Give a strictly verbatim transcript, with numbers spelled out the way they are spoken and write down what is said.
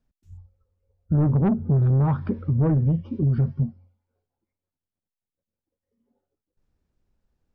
Le groupe a la marque Volvic au Japon.